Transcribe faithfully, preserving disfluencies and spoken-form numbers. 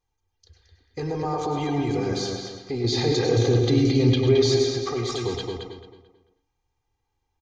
In the Marvel Universe, he is head of the Deviant Racist Priesthood.